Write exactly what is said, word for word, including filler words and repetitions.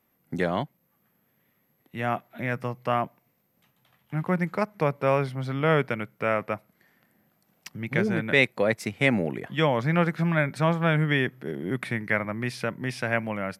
Joo. Ja, ja tota, mä koitin katsoa, että olisin mä sen löytänyt täältä. Mikä sen... Peikko etsi hemulia. Joo, siinä on semmoinen, se on semmoinen hyvin yksinkertainen, missä, missä hemulia on